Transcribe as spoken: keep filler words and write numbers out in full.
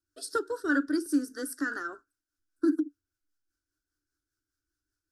Estou por fora, eu preciso desse canal.